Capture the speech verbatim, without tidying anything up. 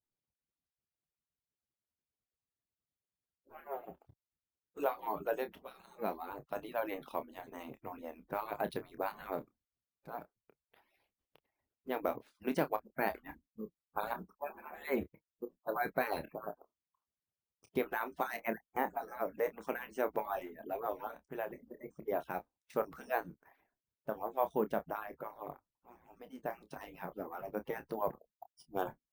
เราเราเลือกว่าแบบว่าตอนที่เราเรียนคอมอย่างในโรงเรียนก็อาจจะมีบ้างครับก็อย่างแบบรู้จักวันแปดเนี่ยอ่าใช่แต่วันแปดก็เกมน้ำไฟอะไรเงี้ยแล้วเราเล่นค่อนข้างที่จะบ่อยแล้วแบบว่าเวลาเล่นไม่ได้คนเดียวครับชวนเพื่อนแต่ว่าพอครูจับได้ก็ไม่ได้ตั้งใจครับแบบว่าเราก็แก้ตัวใช่ไหม